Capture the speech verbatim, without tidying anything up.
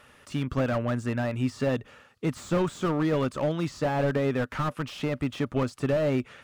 team played on Wednesday night, and he said, it's so surreal. It's only Saturday. Their conference championship was today.